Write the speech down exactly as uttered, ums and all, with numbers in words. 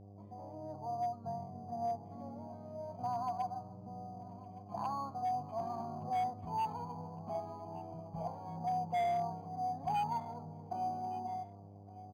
是我们的翅膀，到最长的天黑，眼泪都是泪。